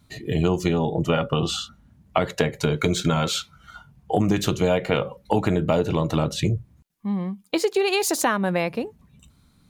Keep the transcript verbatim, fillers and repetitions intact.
heel veel ontwerpers, architecten, kunstenaars, om dit soort werken ook in het buitenland te laten zien. Hmm. Is het jullie eerste samenwerking?